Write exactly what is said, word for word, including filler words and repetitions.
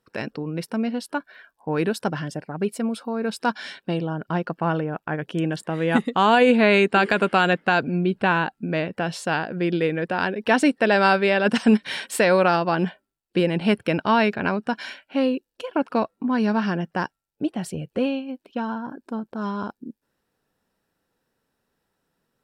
tunnistamisesta, hoidosta, vähän sen ravitsemushoidosta. Meillä on aika paljon aika kiinnostavia aiheita. Katsotaan, että mitä me tässä villiinnytään käsittelemään vielä tämän seuraavan pienen hetken aikana. Mutta hei, kerrotko Maija vähän, että mitä sinä teet ja tota...